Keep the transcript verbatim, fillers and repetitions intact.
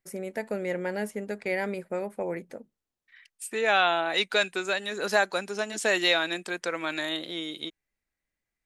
cocinita con mi hermana, siento que era mi juego favorito. Sí, ah, ¿y cuántos años, o sea, cuántos años se llevan entre tu hermana y, y...